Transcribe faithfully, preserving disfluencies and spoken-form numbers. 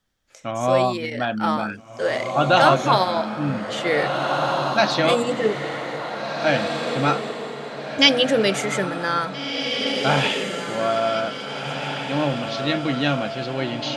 所哦，以，明白明白。呃，对，好的好的，刚好嗯。是。那行。那你准哎，什么？那你准备吃什么呢？唉，我因为我们时间不一样嘛，其实我已经吃